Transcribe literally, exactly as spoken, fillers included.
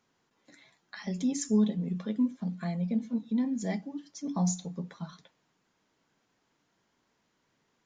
All dies wurde im übrigen von einigen von Ihnen sehr gut zum Ausdruck gebracht.